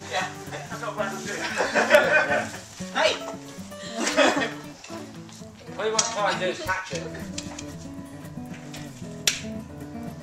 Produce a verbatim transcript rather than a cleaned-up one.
Yeah, that's not bad to do. Hey! What you want to try and do is catch it.